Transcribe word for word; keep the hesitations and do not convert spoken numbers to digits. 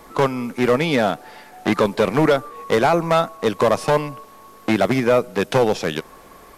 con ironía y con ternura el alma, el corazón y la vida de todos ellos.